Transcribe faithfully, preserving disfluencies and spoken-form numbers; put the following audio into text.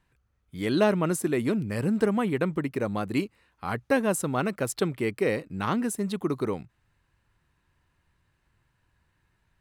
எல்லார் மனசுலயும் நிரந்தரமா இடம் பிடிக்கிற மாதிரி அட்டகாசமான கஸ்டம் கேக்க நாங்க செஞ்சு கொடுக்கறோம்.